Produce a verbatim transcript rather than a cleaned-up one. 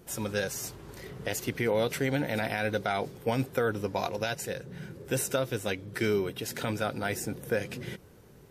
some of this S T P oil treatment, and I added about one third of the bottle. That's it. This stuff is like goo. It just comes out nice and thick.